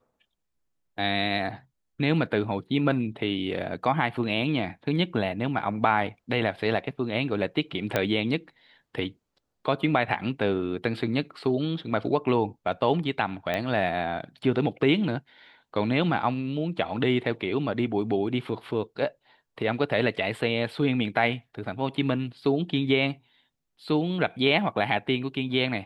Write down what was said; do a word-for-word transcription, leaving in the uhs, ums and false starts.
À, nếu mà từ Hồ Chí Minh thì ờ, có hai phương án nha. Thứ nhất là nếu mà ông bay, đây là sẽ là cái phương án gọi là tiết kiệm thời gian nhất, thì có chuyến bay thẳng từ Tân Sơn Nhất xuống sân bay Phú Quốc luôn và tốn chỉ tầm khoảng là chưa tới một tiếng nữa. Còn nếu mà ông muốn chọn đi theo kiểu mà đi bụi bụi, đi phượt phượt á, thì ông có thể là chạy xe xuyên miền Tây từ thành phố Hồ Chí Minh xuống Kiên Giang, xuống Rạch Giá hoặc là Hà Tiên của Kiên Giang này,